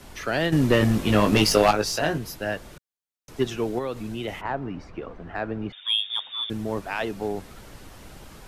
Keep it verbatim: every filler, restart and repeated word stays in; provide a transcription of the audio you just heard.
trend, then you know it makes a lot of sense that in the digital world you need to have these skills, and having these skills is more valuable